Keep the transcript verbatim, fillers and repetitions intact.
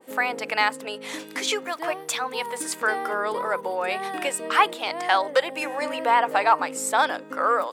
frantic and asked me, could you real quick tell me if this is for a girl or a boy? Because I can't tell, but it'd be really bad if I got my son a girl.